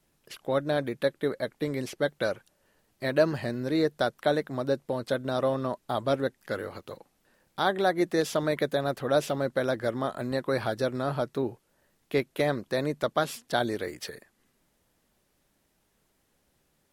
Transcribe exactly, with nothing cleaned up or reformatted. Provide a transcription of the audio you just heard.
સ્ક્વોડના detective acting inspector Adam હેનરીએ તાત્કાલિક મદદ પહોંચાડનારાઓનો આભાર વ્યક્ત કર્યો હતો. આગ લાગી તે સમય કે તેના થોડા સમય પહેલાં ઘરમાં અન્ય કોઈ હાજર ન હતું કે કેમ તેની તપાસ ચાલી રહી છે.